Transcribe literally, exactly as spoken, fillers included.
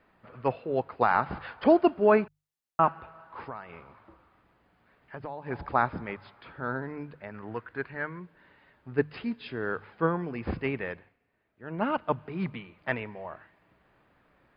the whole class, told the boy to stop crying. As all his classmates turned and looked at him, the teacher firmly stated, "You're not a baby anymore."